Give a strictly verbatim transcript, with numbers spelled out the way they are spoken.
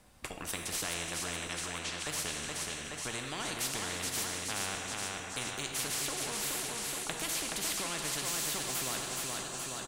important thing to say in the ring, in the ring. Listen, listen, listen. But in my experience, uh, uh, it, it's a sort of, I guess you'd describe it as a sort of like, like, like